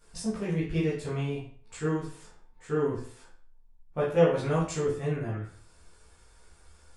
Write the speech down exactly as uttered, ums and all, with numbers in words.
simply repeated to me, truth, truth, but there was no truth in them.